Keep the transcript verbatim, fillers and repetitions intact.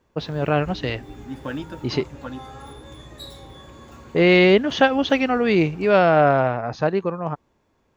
Cosa medio raro, no sé. ¿Y Juanito? Y sí. Juanito. Eh, no, vos sabés que no lo vi. Iba a salir con unos